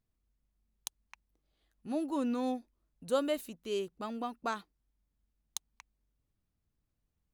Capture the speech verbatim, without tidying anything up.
múngùnu, jómbefite kpámbákpá.